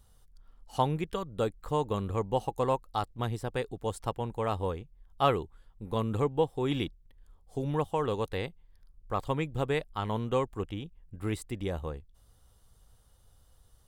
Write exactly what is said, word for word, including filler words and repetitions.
সংগীতত দক্ষ গন্ধৰ্বসকলক আত্মা হিচাপে উপস্থাপন কৰা হয়, আৰু গন্ধৰ্ব শৈলীত সোমৰসৰ লগতে প্ৰাথমিকভাৱে আনন্দৰ প্ৰতি দৃষ্টি দিয়া হয়।